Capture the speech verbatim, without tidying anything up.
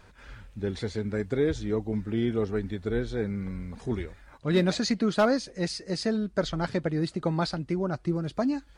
del sesenta y tres, yo cumplí los veintitrés en julio. Oye, no sé si tú sabes, ¿es, es el personaje periodístico más antiguo en activo en España?